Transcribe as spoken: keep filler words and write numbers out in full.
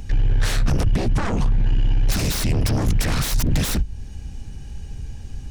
and the people, they seem to have just disappeared.